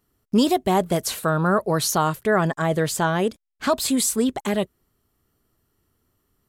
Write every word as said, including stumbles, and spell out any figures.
Need a bed that's firmer or softer on either side? Helps you sleep at a